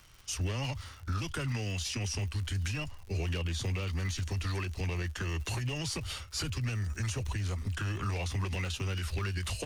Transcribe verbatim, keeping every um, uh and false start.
soir. Localement, si on s'en doutait bien, au regard des sondages, même s'il faut toujours les prendre avec euh, prudence, c'est tout de même une surprise que le Rassemblement national ait frôlé des trois